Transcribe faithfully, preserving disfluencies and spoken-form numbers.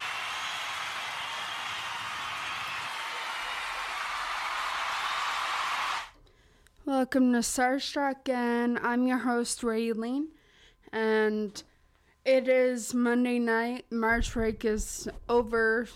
Welcome to Starstruck, and I'm your host, Raylene, and it is Monday night. March break is over,